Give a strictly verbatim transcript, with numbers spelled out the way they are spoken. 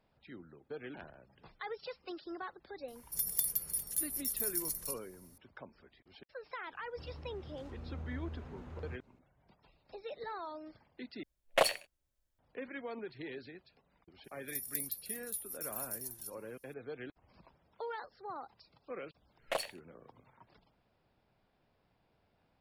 You look very sad. I was just thinking about the pudding. Let me tell you a poem to comfort you. It's not sad. I was just thinking. It's a beautiful poem. Is it long? It is. Everyone that hears it, either it brings tears to their eyes, or else a very... Or else what? Or else, you know...